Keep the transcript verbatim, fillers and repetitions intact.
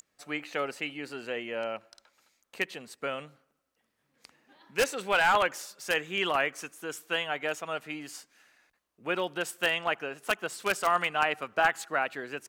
Last week showed us he uses a uh, kitchen spoon. This is what Alex said he likes. It's this thing, I guess, I don't know if he's whittled this thing, like the, it's like the Swiss Army knife of back scratchers. It's